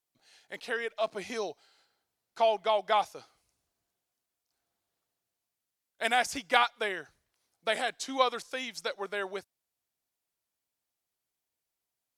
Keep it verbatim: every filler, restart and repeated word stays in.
and carry it up a hill called Golgotha. And as he got there, they had two other thieves that were there with him.